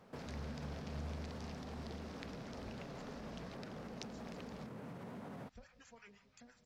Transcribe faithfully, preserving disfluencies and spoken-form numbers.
Thank you for the